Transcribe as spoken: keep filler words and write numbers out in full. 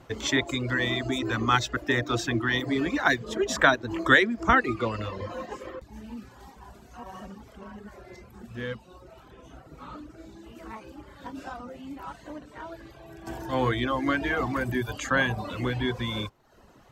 The chicken gravy, the mashed potatoes and gravy. We got, we just got the gravy party going on. Yep. Oh, you know what I'm gonna do? I'm gonna do the trend. I'm gonna do the